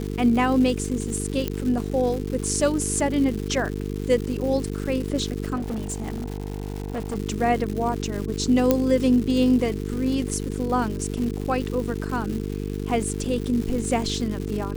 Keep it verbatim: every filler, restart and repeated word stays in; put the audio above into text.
and now makes his escape from the hole with so sudden a jerk that the old crayfish accompanies him. But the dread of water, which no living being that breathes with lungs can quite overcome, has taken possession of the